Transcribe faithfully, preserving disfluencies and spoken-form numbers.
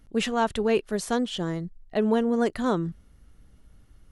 We shall have to wait for sunshine, and when will it come?